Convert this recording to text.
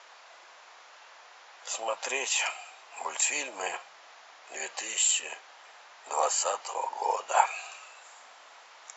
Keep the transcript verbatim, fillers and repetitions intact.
Смотреть мультфильмы две тысячи двадцатого года.